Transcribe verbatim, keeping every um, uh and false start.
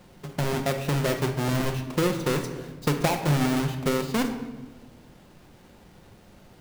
an action that is managed courses. So tap on manage courses.